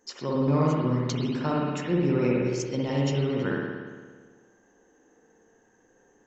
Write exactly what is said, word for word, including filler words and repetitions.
flow northward to become tributaries of the Niger River.